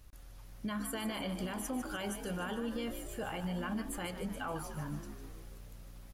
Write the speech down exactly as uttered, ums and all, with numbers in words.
Nach seiner Entlassung reiste Walujew für eine lange Zeit ins Ausland.